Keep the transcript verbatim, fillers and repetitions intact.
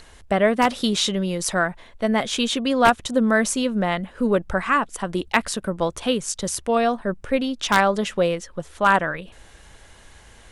Better that he should amuse her than that she should be left to the mercy of men who would perhaps have the execrable taste to spoil her pretty childish ways with flattery.